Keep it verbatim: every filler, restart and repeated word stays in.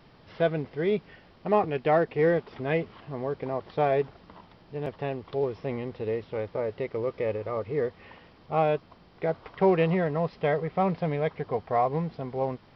seven three. I'm out in the dark here. It's night. I'm working outside. Didn't have time to pull this thing in today, so I thought I'd take a look at it out here. Uh, got towed in here, no start. We found some electrical problems. I'm blowing